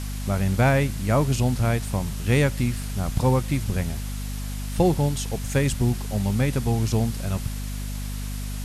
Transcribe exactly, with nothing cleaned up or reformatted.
waarin wij jouw gezondheid van reactief naar proactief brengen. Volg ons op Facebook onder Metabol Gezond en op